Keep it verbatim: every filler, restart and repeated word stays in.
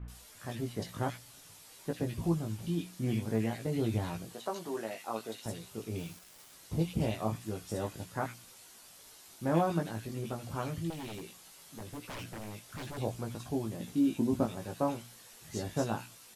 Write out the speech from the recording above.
ใครที่เฉียบครับจะเป็นผู้นำที่ยืนระยะได้ยาวๆจะต้องดูแลเอาใจใส่ตัวเอง take care of yourself นะครับแม้ว่ามันอาจจะมีบางครั้งที่อย่างที่การแปลขั้นที่หกเมื่อสักครู่เนี่ยที่คุณผู้ฟังอาจจะต้องเสียสละ